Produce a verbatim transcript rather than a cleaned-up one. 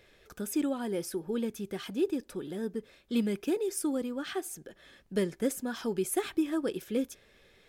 تقتصر على سهولة تحديد الطلاب لمكان الصور وحسب، بل تسمح بسحبها وإفلاتها